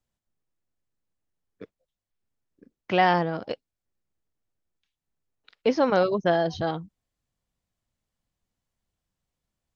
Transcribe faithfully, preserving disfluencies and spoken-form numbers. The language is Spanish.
Claro, e- eso me gusta de allá.